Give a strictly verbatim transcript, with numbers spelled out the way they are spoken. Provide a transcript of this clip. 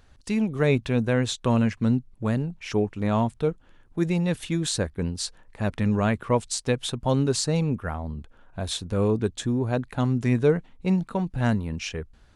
Still greater their astonishment when, shortly after, within a few seconds, Captain Ryecroft steps upon the same ground, as though the two had come thither in companionship.